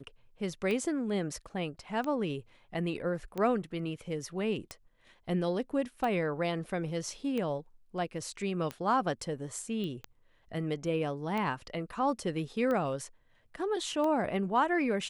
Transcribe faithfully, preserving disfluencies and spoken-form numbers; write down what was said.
his brazen limbs clanked heavily, and the earth groaned beneath his weight, and the liquid fire ran from his heel like a stream of lava to the sea. And Medea laughed and called to the heroes, "Come ashore and water your